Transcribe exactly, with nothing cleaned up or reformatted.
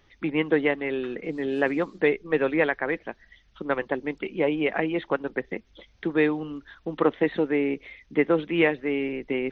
viniendo ya en el, en el avión, me dolía la cabeza, fundamentalmente, y ahí ahí es cuando empecé. Tuve un, un proceso de, de dos días de, de